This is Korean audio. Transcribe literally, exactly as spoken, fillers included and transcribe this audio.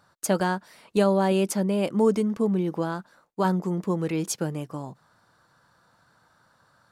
저가 여호와의 전에 모든 보물과 왕궁 보물을 집어내고